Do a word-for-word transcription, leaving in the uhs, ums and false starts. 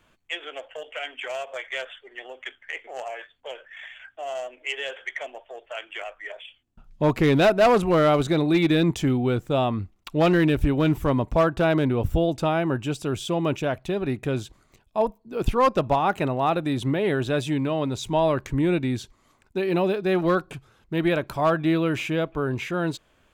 isn't a full-time job, I guess, when you look at pay-wise, but um, it has become a full-time job, yes. Okay, and that, that was where I was going to lead into with um, wondering if you went from a part-time into a full-time or just there's so much activity, because oh, throughout the Bakken, a lot of these mayors, as you know, in the smaller communities, they, you know, they, they work maybe at a car dealership or insurance.